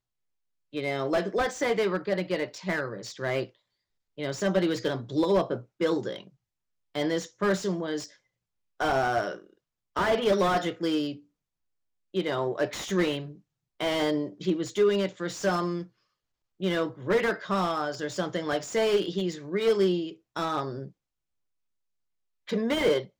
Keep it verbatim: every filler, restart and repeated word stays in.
You know, like, let's say they were gonna get a terrorist, right? You know, somebody was gonna blow up a building, and this person was uh, ideologically, you know, extreme, and he was doing it for some, you know, greater cause or something. Like, say he's really um, committed